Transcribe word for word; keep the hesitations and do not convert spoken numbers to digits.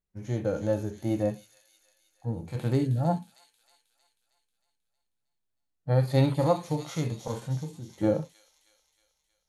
Yorucuydu, lezzetliydi. Hı, kötü değildi ama. Evet, senin kebap çok şeydi. Porsiyon çok büyük diyor.